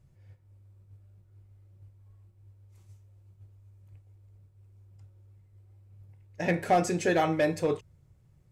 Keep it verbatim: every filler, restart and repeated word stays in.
And concentrate on mental